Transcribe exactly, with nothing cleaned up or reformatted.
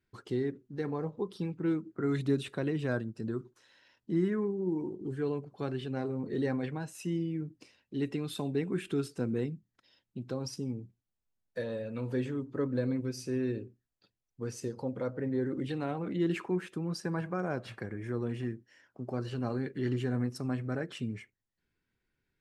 porque demora um pouquinho para os dedos calejarem, entendeu? E o, o violão com corda de nylon, ele é mais macio, ele tem um som bem gostoso também. Então, assim, é, não vejo problema em você você comprar primeiro o de nylon e eles costumam ser mais baratos, cara. Os violões de, com corda de nylon, eles geralmente são mais baratinhos.